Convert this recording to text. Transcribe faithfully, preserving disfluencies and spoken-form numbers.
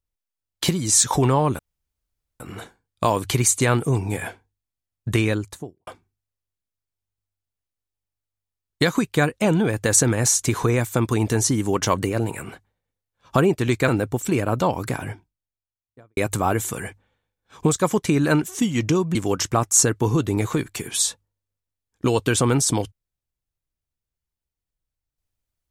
Krisjournalen av Christian Unge, del två. Jag skickar ännu ett sms till chefen på intensivvårdsavdelningen. Har inte lyckats på flera dagar. Jag vet varför. Hon ska få till en fyrdubbel vårdsplatser på Huddinge sjukhus. Låter som en smått.